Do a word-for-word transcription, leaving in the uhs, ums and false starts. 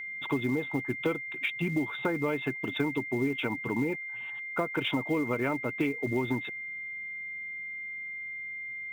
skozi mestno četrt Štibuh vsaj dvajset procentov povečan promet, kakršnakoli varianta te obvoznice.